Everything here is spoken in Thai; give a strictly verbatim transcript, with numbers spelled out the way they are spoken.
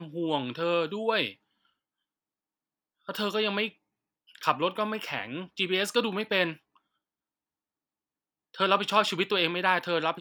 ห่วงเธอด้วยแล้วเธอก็ยังไม่ขับรถก็ไม่แข็ง จี พี เอส ก็ดูไม่เป็นเธอรับผิดชอบชีวิตตัวเองไม่ได้เธอรับ